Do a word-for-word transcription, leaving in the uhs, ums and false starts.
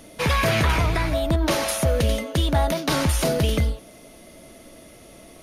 떨리는 목소리 네 맘엔 북소리